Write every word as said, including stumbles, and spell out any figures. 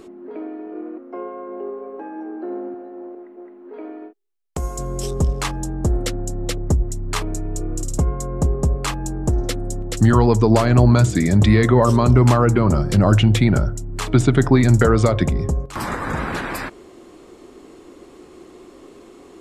Mural of the Lionel Messi and Diego Armando Maradona in Argentina, specifically in Berazategui.